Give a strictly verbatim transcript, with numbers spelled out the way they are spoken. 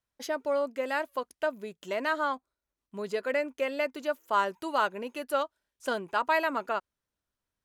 तशें पळोवंक गेल्यार फकत विटलें ना हांव, म्हजेकडेन केल्ले तुजे फालतू वागणुकेचो संताप आयला म्हाका.